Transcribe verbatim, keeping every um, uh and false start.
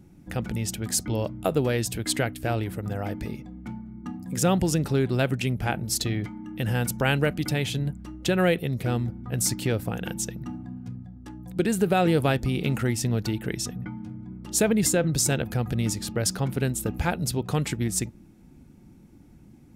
companies to explore other ways to extract value from their I P. Examples include leveraging patents to enhance brand reputation, generate income, and secure financing. But is the value of I P increasing or decreasing? seventy-seven percent of companies express confidence that patents will contribute significantly